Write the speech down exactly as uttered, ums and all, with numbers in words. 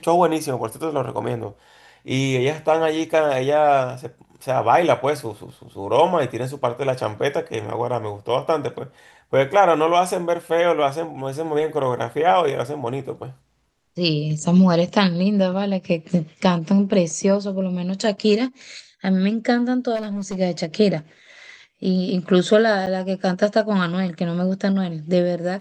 show buenísimo, por cierto, te lo recomiendo. Y ellas están allí, ca- ella se, o sea, baila pues su, su, su, su broma y tiene su parte de la champeta que me, acuerdo, me gustó bastante pues. Pues claro, no lo hacen ver feo, lo hacen, lo hacen muy bien coreografiado y lo hacen bonito pues. Sí, esas mujeres tan lindas, ¿vale? Que, que cantan precioso, por lo menos Shakira. A mí me encantan todas las músicas de Shakira. Y incluso la, la que canta hasta con Anuel, que no me gusta Anuel. De verdad